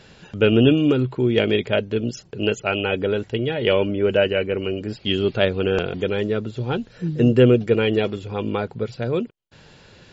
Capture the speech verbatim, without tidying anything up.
በምንም መልኩ የአሜሪካ ድምጽ ነጻና ገለልተኛ ያውም የወዳጅ ሀገር መንግስት ይዞታ የሆነ መገናኛ ብዙሃን እንደ መገናኛ ብዙሃን ማክበር ሳይሆን